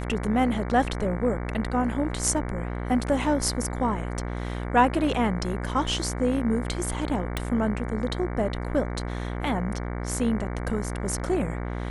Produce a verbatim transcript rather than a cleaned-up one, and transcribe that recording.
After the men had left their work and gone home to supper, and the house was quiet, Raggedy Andy cautiously moved his head out from under the little bed quilt, and, seeing that the coast was clear,